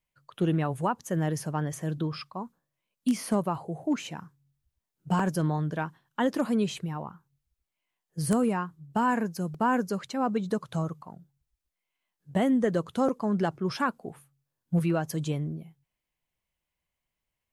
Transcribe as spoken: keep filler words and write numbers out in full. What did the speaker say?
który miał w łapce narysowane serduszko, i sowa Chuchusia, bardzo mądra, ale trochę nieśmiała. Zoja bardzo, bardzo chciała być doktorką. Będę doktorką dla pluszaków, mówiła codziennie.